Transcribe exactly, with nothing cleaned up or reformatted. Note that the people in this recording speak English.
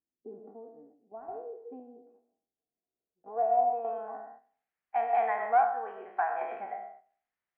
important. Why do you think branding, and, and I love the way you defined it, because